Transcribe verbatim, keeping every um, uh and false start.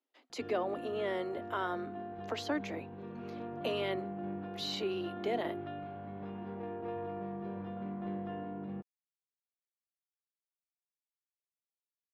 to go in um, for surgery, and she didn't.